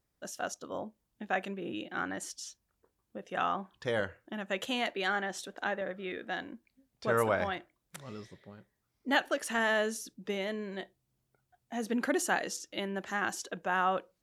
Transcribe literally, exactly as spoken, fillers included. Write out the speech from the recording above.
this festival, if I can be honest with y'all. Tear. And if I can't be honest with either of you, then Tear what's away. the point? What is the point? Netflix has been has been criticized in the past about